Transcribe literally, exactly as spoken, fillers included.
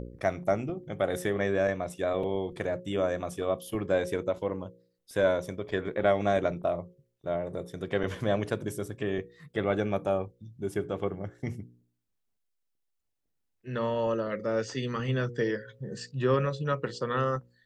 cantando, me parece una idea demasiado creativa, demasiado absurda de cierta forma. O sea, siento que él era un adelantado, la verdad. Siento que me, me da mucha tristeza que, que lo hayan matado, de cierta forma. No, la verdad, sí, imagínate, es- yo no soy una persona